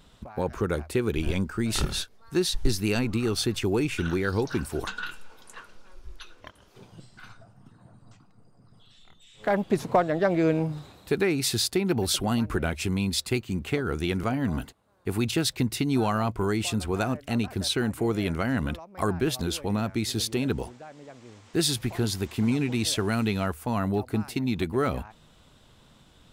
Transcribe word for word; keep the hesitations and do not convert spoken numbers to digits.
while productivity increases. This is the ideal situation we are hoping for. Today, sustainable swine production means taking care of the environment. If we just continue our operations without any concern for the environment, our business will not be sustainable. This is because the communities surrounding our farm will continue to grow.